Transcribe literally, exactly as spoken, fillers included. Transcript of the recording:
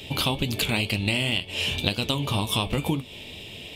เขาเป็นใครกันแน่และก็ต้องขอขอบพระคุณ